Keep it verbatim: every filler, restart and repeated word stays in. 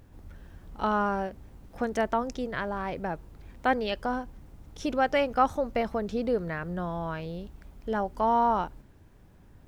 เอ่อควรจะต้องกินอะไรแบบตอนนี้ก็คิดว่าตัวเองก็คงเป็นคนที่ดื่มน้ำน้อยแล้วก็